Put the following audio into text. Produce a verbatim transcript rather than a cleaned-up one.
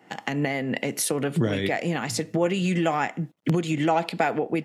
And then it's sort of, right. we get, you know, I said, what do you like? What do you like about what we're